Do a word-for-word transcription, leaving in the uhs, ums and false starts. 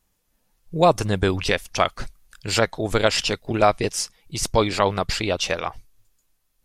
Ładny był dziewczak — rzekł wreszcie kulawiec i spojrzał na przyjaciela.